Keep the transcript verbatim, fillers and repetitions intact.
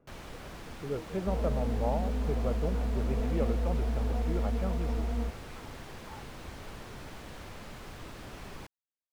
Le présent amendement prévoit donc de réduire le temps de fermeture à quinze jours.